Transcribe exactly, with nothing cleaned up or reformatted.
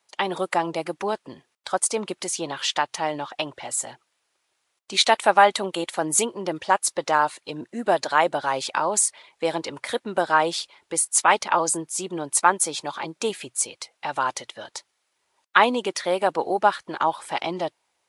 ein Rückgang der Geburten. Trotzdem gibt es je nach Stadtteil noch Engpässe. Die Stadtverwaltung geht von sinkendem Platzbedarf im Über drei Bereich aus, während im Krippenbereich bis zweitausendsiebenundzwanzig noch ein Defizit erwartet wird. Einige Träger beobachten auch veränderte